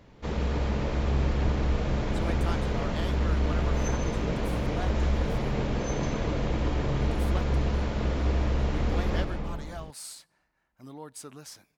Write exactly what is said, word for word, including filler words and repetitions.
So many times in our anger and whatever happens, we deflect everything. We deflect it. We blame everybody else. And the Lord said, listen,